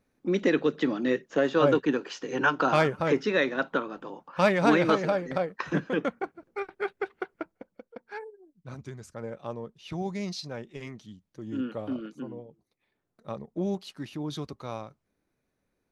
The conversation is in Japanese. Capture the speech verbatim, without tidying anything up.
見てるこっちもね、最初はドキドキして、え、なんか手違いがあったのかと思いますよね。なんていうんですかね、あの表現しない演技というか、そのあの大きく表情とか